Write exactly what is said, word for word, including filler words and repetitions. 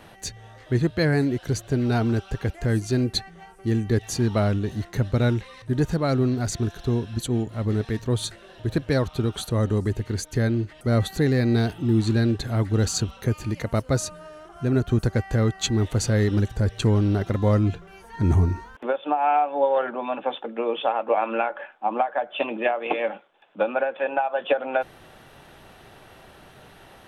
በኢትዮጵያውያን የክርስትና እምነት ተከታዮች ዘንድ የልደት በዓል ይከበራል። ልደት በዓሉን አስመልክቶ ብፁዕ አቡነ ጴጥሮስ በኢትዮጵያ ኦርቶዶክስ ተዋሕዶ ቤተክርስቲያን በአውስትራሊያና ኒውዚላንድ አህጉረ ስብከት ሊቀ ጳጳስ ለእምነቱ ተከታዮች መንፈሳዊ መልእክታቸውን አቅርበዋል። እነሆን። በስመ አብ ወወልድ ወመንፈስ ቅዱስ አሐዱ አምላክ። አምላካችን እግዚአብሔር በምሕረቱና በቸርነቱ